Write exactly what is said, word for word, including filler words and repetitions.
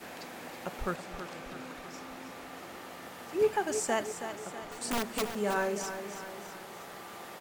a person. Do you have a set of personal K P Is